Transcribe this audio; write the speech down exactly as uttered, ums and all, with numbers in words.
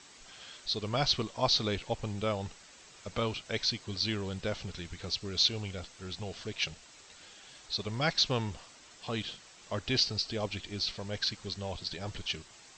So the mass will oscillate up and down about x equals zero indefinitely, because we're assuming that there is no friction. So the maximum height or distance the object is from x equals naught is the amplitude.